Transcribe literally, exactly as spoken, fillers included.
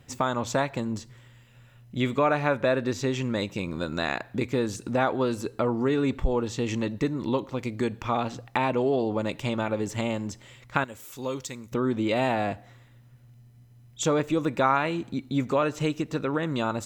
final seconds, you've got to have better decision making than that, because that was a really poor decision. It didn't look like a good pass at all when it came out of his hands, kind of floating through the air. So if you're the guy, you've got to take it to the rim, Giannis.